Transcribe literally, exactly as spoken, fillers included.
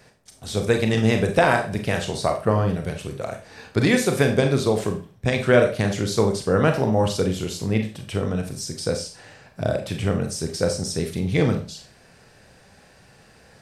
So if they can inhibit that, the cancer will stop growing and eventually die. But the use of fenbendazole for pancreatic cancer is still experimental, and more studies are still needed to determine if its success, uh, to determine its success and safety in humans.